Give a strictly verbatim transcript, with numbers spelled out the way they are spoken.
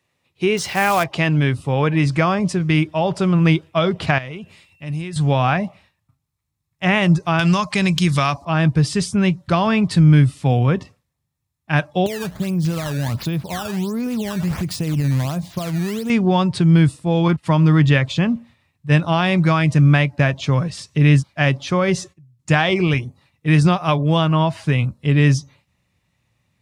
Here's how I can move forward. It is going to be ultimately okay, and here's why. And I'm not going to give up. I am persistently going to move forward at all the things that I want. So if I really want to succeed in life, if I really want to move forward from the rejection, then I am going to make that choice. It is a choice daily. It is not a one-off thing. It is